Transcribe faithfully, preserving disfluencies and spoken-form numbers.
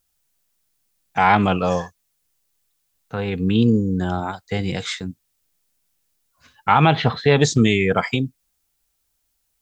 عمل اه. طيب مين آه، تاني اكشن؟ عمل شخصية باسم رحيم.